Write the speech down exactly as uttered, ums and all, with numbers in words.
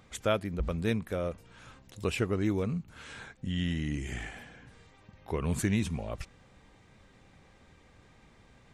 estat independent que tot això que diuen, y con un cinismo absoluto.